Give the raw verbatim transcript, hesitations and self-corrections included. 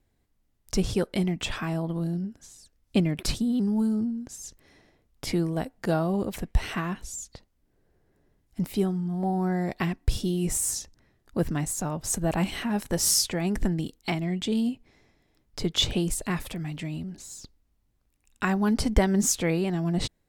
to heal inner child wounds, inner teen wounds, to let go of the past and feel more at peace with myself so that I have the strength and the energy to chase after my dreams. I want to demonstrate and I want to